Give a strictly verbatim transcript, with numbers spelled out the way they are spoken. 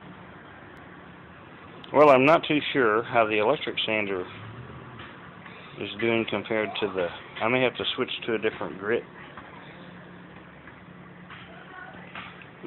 Well, I'm not too sure how the electric sander is doing compared to the... I may have to switch to a different grit.